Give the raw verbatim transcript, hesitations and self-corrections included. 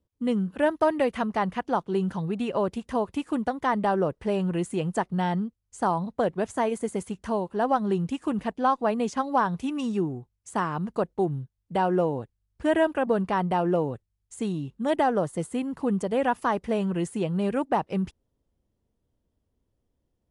หนึ่ง. เริ่มต้นโดยทำการคัดลอกลิงก์ของวิดีโอ TikTok ที่คุณต้องการดาวน์โหลดเพลงหรือเสียงจากนั้น สอง. เปิดเว็บไซต์ TikTok และวางลิงก์ที่คุณคัดลอกไว้ในช่องว่างที่มีอยู่ สาม. กดปุ่มดาวน์โหลดเพื่อเริ่มกระบวนการดาวน์โหลด สี่. เมื่อดาวน์โหลดเสร็จสิ้นคุณจะได้รับไฟล์เพลงหรือเสียงในรูปแบบ เอ็ม พี